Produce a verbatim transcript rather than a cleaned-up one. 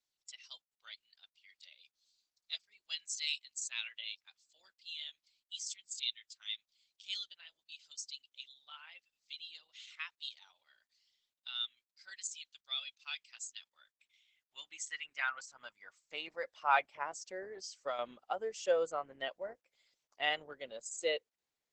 to help brighten up your day. Every Wednesday and Saturday at four p m Eastern Standard Time, Caleb and I will be hosting a live video happy hour, um, courtesy of the Broadway Podcast Network. We'll be sitting down with some of your favorite podcasters from other shows on the network, and we're going to sit